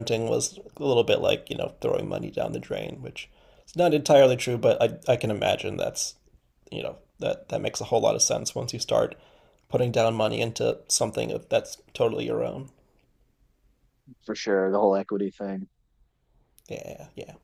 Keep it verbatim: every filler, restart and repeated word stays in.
was a little bit like, you know, throwing money down the drain, which is not entirely true, but I, I can imagine that's, you know, that, that makes a whole lot of sense once you start putting down money into something that's totally your own. For sure, the whole equity thing. Yeah, yeah.